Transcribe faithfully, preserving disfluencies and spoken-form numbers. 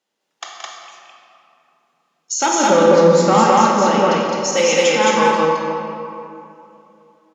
Some of those whose thoughts flight say it traveled.